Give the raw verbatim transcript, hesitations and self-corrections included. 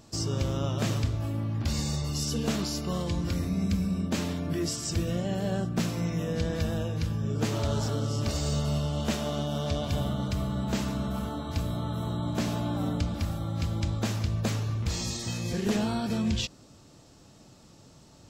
Слез полны бесцветные глаза. Рядом